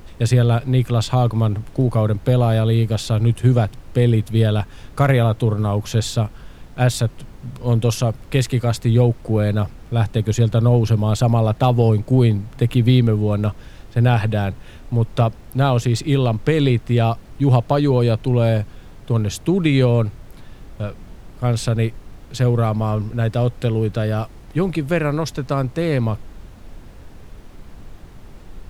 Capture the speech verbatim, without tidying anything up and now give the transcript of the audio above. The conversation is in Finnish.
Ja siellä Niklas Hagman kuukauden pelaajaliigassa, nyt hyvät pelit vielä Karjala-turnauksessa. Ässät on tuossa keskikastin joukkueena, lähteekö sieltä nousemaan samalla tavoin kuin teki viime vuonna, se nähdään. Mutta nämä on siis illan pelit ja Juha Pajuoja tulee tuonne studioon kanssani seuraamaan näitä otteluita ja jonkin verran nostetaan teema